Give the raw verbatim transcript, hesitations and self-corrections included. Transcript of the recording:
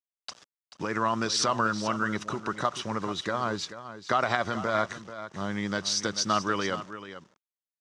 later on this summer and wondering if Cooper Kupp's one of those guys. Got to have him back. I mean, that's that's not really a